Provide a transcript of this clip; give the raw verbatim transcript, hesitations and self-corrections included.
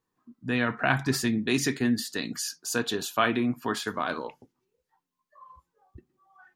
They are practicing basic instincts such as fighting for survival.